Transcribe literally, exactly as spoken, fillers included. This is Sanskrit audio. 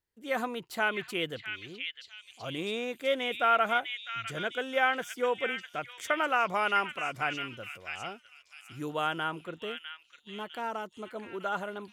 इति अहम् इच्छामि चेदपि अनेके नेतारः जनकल्याणस्योपरि तत्क्षणलाभानां प्राधान्यं दत्त्वा युवानां कृते नकारात्मकम् उदाहरणं